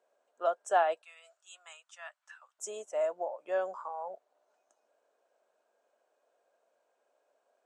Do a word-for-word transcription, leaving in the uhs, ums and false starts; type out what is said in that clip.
率債券意味着投資者和央行